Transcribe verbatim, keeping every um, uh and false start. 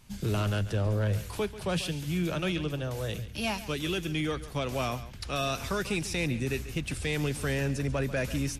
Lana Del Rey. Quick question. You, I know you live in L A. Yeah. But you lived in New York for quite a while. Uh, Hurricane Sandy, did it hit your family, friends, anybody back east?